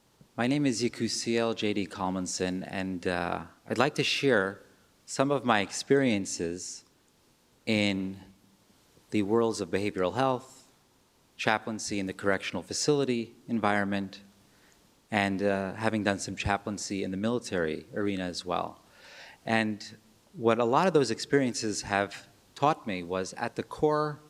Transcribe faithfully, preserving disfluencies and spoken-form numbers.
My name is Yekusiel J D Kalmanson, and uh, I'd like to share some of my experiences in the worlds of behavioral health, chaplaincy in the correctional facility environment, and uh, having done some chaplaincy in the military arena as well. And what a lot of those experiences have taught me was, at the core